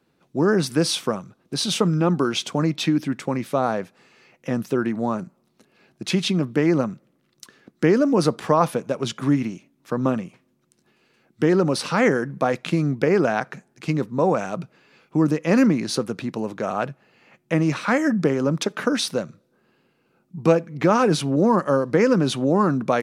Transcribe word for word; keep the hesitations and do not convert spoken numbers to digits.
Where is this from? This is from Numbers twenty-two through twenty-five and thirty-one. The teaching of Balaam. Balaam was a prophet that was greedy for money. Balaam was hired by King Balak, the king of Moab, who were the enemies of the people of God, and he hired Balaam to curse them. But God is warned, or Balaam is warned by